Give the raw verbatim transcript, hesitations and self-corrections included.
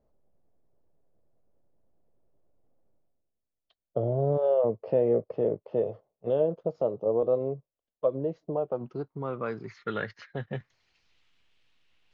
Ah, okay, okay, okay. Ja, interessant. Aber dann beim nächsten Mal, beim dritten Mal weiß ich es vielleicht.